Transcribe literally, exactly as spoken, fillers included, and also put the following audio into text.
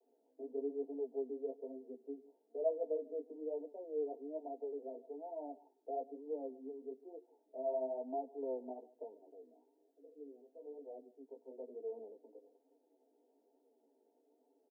తెలుగుదేశంలో పోటీ చేస్తామని చెప్పి ఎలాగ బయటకు వచ్చింది కాబట్టి ఈ రకంగా మాట్లాడే కార్యక్రమం రాత్రి చెప్పి మాటలు మారుస్తూ ఉన్నాడు ఆయన. అంటే రాజకీయ కుట్ర మీరు ఏమని అనుకుంటున్నారు?